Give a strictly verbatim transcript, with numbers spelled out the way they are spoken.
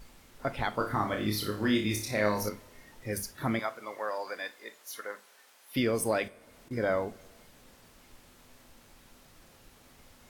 a Capra comedy. You sort of read these tales of his coming up in the world, and it, it sort of feels like, you know,